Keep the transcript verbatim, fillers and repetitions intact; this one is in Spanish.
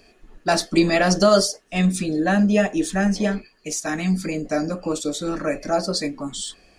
Las primeras dos, en Finlandia y Francia, están enfrentando costosos retrasos en construcción.